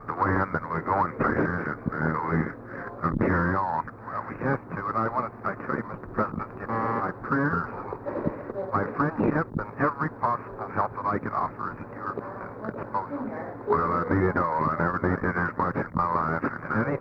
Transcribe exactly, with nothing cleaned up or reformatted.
the wind and we're going places and uh, we uh, carry on. Well, we have to, and I want to I tell you, Mister President, give you my prayers, my friendship, and every possible help that I can offer is at your disposal. Well, I need it all. I never needed as much in my life.